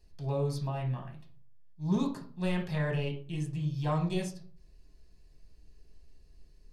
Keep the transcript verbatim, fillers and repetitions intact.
blows my mind. Luke Lamperti is the youngest